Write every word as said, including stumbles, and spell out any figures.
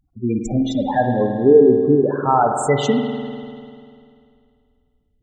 the intention of having a really good hard session,